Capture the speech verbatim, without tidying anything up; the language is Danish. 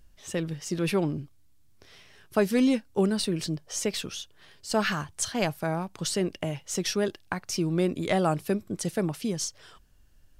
selve situationen. For ifølge undersøgelsen Sexus, så har treogfyrre procent af seksuelt aktive mænd i alderen femten til femogfirs